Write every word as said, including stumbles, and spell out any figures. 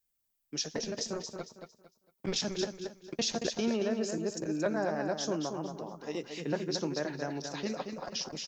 مش هتلاقي نفسك مش هتلاقي مش هتلاقيني لابس اللبس اللي انا لابسه النهارده اللي انا لبسته امبارح، ده مستحيل اطلع اشوف